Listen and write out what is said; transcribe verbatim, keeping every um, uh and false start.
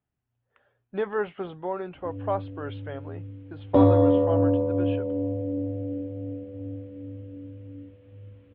Nivers was born into a prosperous family. His father was farmer to the bishop.